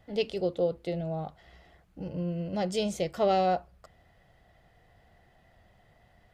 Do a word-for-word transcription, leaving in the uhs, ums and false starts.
出来事っていうのは、うんまあ、人生変わ